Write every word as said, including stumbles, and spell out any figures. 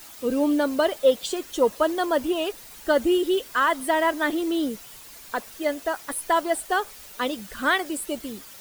Room number एकशे चोपन्न मध्ये कधीही आत जाणार नाही मी. अत्यंत अस्ताव्यस्त आणि घाण दिसते ती.